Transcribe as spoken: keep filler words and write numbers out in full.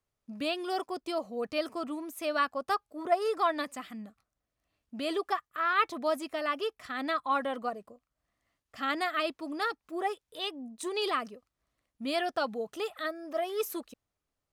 बेङ्गलोरको त्यो होटलको रुम सेवाको त कुरै गर्न चाहन्नँ। बेलुका आठ बजीका लागि खाना अर्डर गरेको, खाना आइपुग्न पुरै एक जुनी लाग्यो। मेरो त भोकले आन्द्रै सुक्यो।